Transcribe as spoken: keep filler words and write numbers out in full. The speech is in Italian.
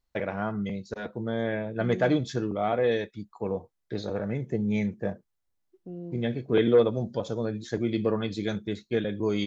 grammi, cioè come la metà di un cellulare piccolo, pesa veramente niente. Mm. Quindi anche quello, dopo un po', sai, quando segui i libroni giganteschi che leggo